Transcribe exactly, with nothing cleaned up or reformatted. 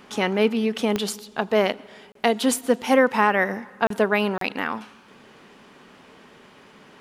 can. Maybe you can just a bit. At just the pitter-patter of the rain right now.